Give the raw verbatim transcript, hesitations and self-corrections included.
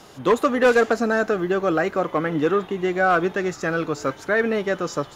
दोस्तों वीडियो अगर पसंद आया तो वीडियो को लाइक और कमेंट जरूर कीजिएगा। अभी तक इस चैनल को सब्सक्राइब नहीं किया तो सब्सक्राइब